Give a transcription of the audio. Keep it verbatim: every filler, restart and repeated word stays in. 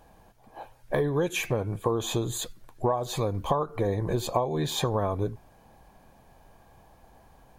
A Richmond versus Roslyn Park game is always surrounded